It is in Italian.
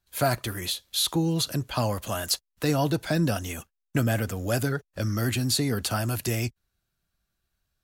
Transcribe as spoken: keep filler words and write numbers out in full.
Factories, schools, and power plants, they all depend on you. No matter the weather, emergency, or time of day,